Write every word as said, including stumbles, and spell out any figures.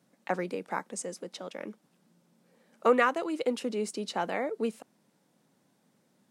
everyday practices with children. Oh, now that we've introduced each other, we th-